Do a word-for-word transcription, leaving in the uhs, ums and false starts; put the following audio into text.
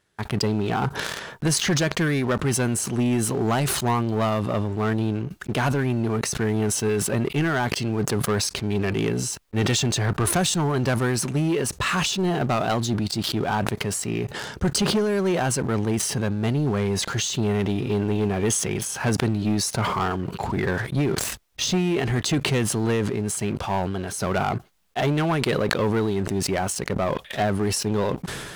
academia. This trajectory represents Lee's lifelong love of learning, gathering new experiences, and interacting with diverse communities. In addition to her professional endeavors, Lee is passionate about L G B T Q advocacy, particularly as it relates to the many ways Christianity in the United States has been used to harm queer youth. She and her two kids live in Saint Paul, Minnesota. I know I get like overly enthusiastic about every single